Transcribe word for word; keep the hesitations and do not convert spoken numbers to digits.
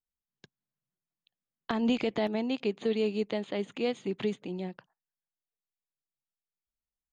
Handik eta hemendik itzuri egiten zaizkie zipriztinak.